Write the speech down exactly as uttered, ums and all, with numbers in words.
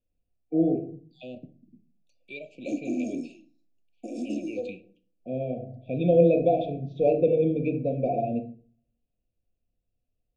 قول. اه. ايه رايك في الاكل النباتي من غير بروتين؟ اه، خليني اقول لك بقى عشان السؤال ده مهم جدا بقى يعني.